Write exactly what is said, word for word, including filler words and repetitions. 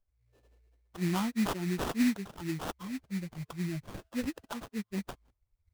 Am Magen seines Sohnes durch einen Strahl von der Vagina direkt auf ihr Bett.